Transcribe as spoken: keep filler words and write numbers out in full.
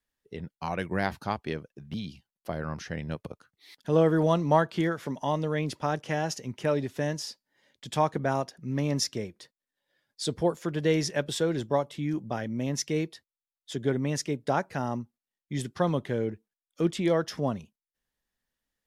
an autographed copy of the Firearms Training Notebook. Hello, everyone. Mark here from On the Range Podcast and Kelly Defense to talk about Manscaped. Support for today's episode is brought to you by Manscaped. So go to manscaped dot com, use the promo code O T R twenty.